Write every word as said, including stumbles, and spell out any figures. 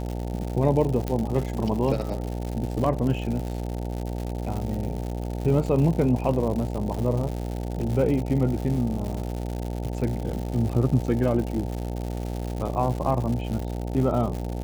وانا برضه يعتبر ما حضرتش في رمضان، بس بعرف امشي نفسي. يعني في مثلا ممكن محاضره مثلا بحضرها، الباقي في مادتين متسجل المحاضرات متسجله على اليوتيوب، فاعرف اعرف امشي نفسي. في بقى